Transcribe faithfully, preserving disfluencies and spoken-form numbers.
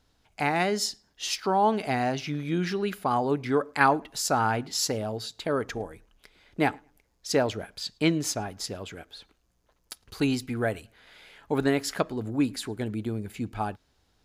as strong as you usually followed your outside sales territory. Now, sales reps, inside sales reps, please be ready. Over the next couple of weeks, we're going to be doing a few podcasts